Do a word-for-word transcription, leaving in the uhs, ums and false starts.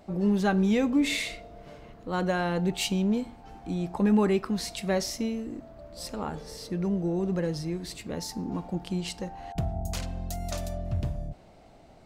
Alguns amigos lá da, do time e comemorei como se tivesse, sei lá, sido um gol do Brasil, se tivesse uma conquista.